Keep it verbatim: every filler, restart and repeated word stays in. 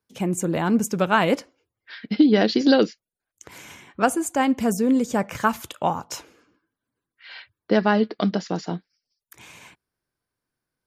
kennenzulernen. Bist du bereit? Ja, schieß los. Was ist dein persönlicher Kraftort? Der Wald und das Wasser.